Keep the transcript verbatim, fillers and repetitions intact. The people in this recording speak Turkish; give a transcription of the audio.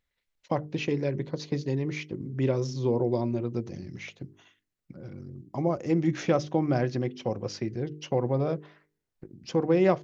Farklı şeyler birkaç kez denemiştim. Biraz zor olanları da denemiştim. Ee, Ama en büyük fiyaskom mercimek çorbasıydı. Çorbada çorbayı